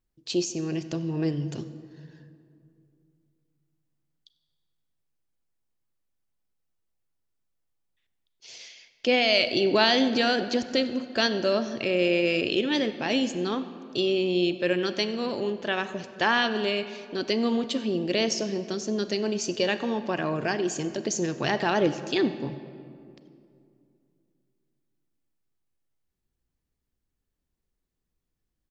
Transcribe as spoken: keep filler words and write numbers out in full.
muchísimo en estos momentos. Que igual yo, yo estoy buscando eh, irme del país, ¿no? Y, pero no tengo un trabajo estable, no tengo muchos ingresos, entonces no tengo ni siquiera como para ahorrar y siento que se me puede acabar el tiempo.